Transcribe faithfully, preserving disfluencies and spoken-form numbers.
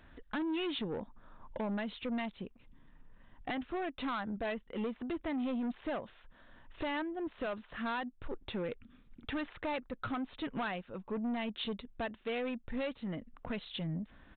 unusual, almost dramatic. And for a time both Elizabeth and he himself found themselves hard put to it to escape the constant wave of good-natured but very pertinent questions.